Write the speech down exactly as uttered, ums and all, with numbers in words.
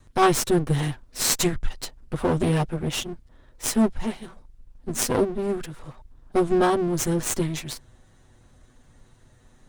I stood there, stupid, before the apparition, so pale and so beautiful, of Mademoiselle Stangerson.